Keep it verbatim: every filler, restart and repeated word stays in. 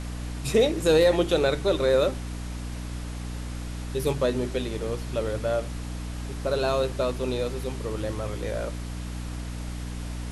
Sí, se veía mucho narco alrededor. Es un país muy peligroso, la verdad. Estar al lado de Estados Unidos es un problema en realidad.